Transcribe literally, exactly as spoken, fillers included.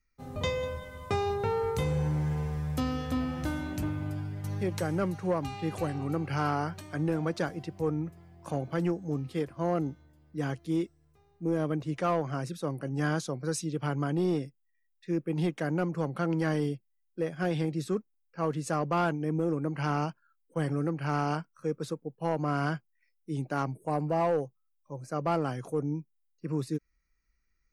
เหตุการณ์น้ำท่วมที่แขวงหนองน้ำทาอันเนื่องมาจากอิทธิพลของพายุหมุนเขตฮ้อนยากิเมื่อวันที่เก้าถึงสิบสองกันยายนสองพันยี่สิบสี่ที่ผ่านมานี้ถือเป็นเหตุการณ์น้ำท่วมครั้งใหญ่และร้ายแรงที่สุดเท่าที่ชาวบ้านในเมืองหลวงน้ำทาแขวงหลวงน้ำทาเคยประสบพบพ่อมาอิงตามความเว้าของชาวบ้านหลายคนที่ผู้สึก